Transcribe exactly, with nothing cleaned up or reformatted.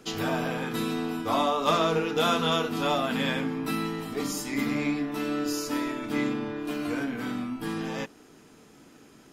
Gel dağlardan artanem ve senin sevgin